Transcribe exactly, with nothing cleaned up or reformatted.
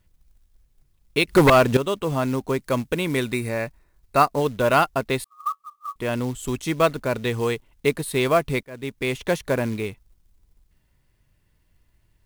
ਇੱਕ ਵਾਰ ਜਦੋਂ ਤੁਹਾਨੂੰ ਕੋਈ ਕੰਪਨੀ ਮਿਲਦੀ ਹੈ, ਤਾਂ ਉਹ ਦਰਾਂ ਅਤੇ ਸਮਝੌਤਿਆਂ ਨੂੰ ਸੂਚੀਬੱਧ ਕਰਦੇ ਹੋਏ ਇੱਕ ਸੇਵਾ ਠੇਕਾ ਦੀ ਪੇਸ਼ਕਸ਼ ਕਰਨਗੇ।